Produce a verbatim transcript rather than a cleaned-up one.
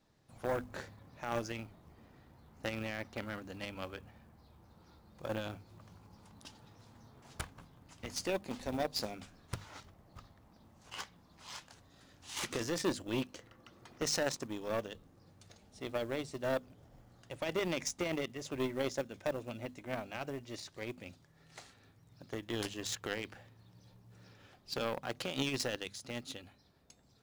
fork housing thing there. I can't remember the name of it, but uh, it still can come up some because this is weak. This has to be welded. See, if I raise it up, if I didn't extend it, this would be raised up, the pedals wouldn't hit the ground. Now they're just scraping. What they do is just scrape. So I can't use that extension.